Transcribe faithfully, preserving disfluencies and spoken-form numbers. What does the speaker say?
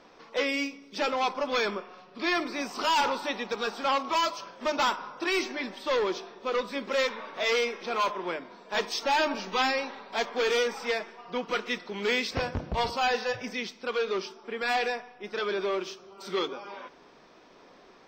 Aí já não há problema. Podemos encerrar o Centro Internacional de Negócios, mandar três mil pessoas para o desemprego, aí já não há problema. Atestamos bem a coerência do Partido Comunista, ou seja, existem trabalhadores de primeira e trabalhadores de segunda.